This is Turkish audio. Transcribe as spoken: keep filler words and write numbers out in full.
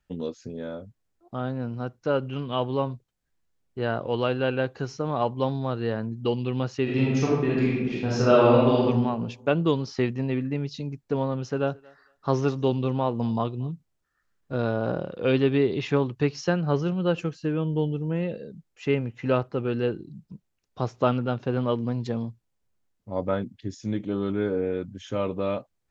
olmasın ya. Aynen. Hatta dün ablam, ya olayla alakası ama ablam var yani. Dondurma sevdiğim çok biri gitmiş. Mesela bana dondurma almış. Ben de onu sevdiğini bildiğim için gittim ona mesela hazır dondurma aldım Magnum. Ee, öyle bir iş oldu. Peki sen hazır mı daha çok seviyorsun dondurmayı? Şey mi, külahta böyle pastaneden falan alınınca mı? Ama ben kesinlikle böyle e, dışarıda